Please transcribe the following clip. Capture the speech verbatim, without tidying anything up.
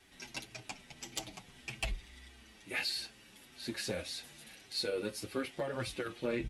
Yes, success. So that's the first part of our stir plate.